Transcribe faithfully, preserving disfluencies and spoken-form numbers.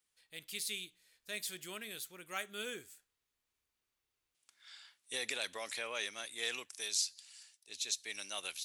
And Kissy, thanks for joining us. What a great move. Yeah, g'day, Bronk. How are you, mate? Yeah, look, there's there's just been another